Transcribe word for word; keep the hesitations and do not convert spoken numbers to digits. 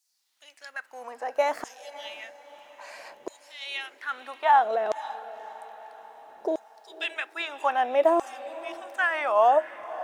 มึงเจอแบบกูมึงจะแก้ไขยังไงอะกูพยายามทำทุกอย่างแล้วกูกูเป็นแบบผู้หญิงคนนั้นไม่ได้มึงไม่เข้าใจหรอ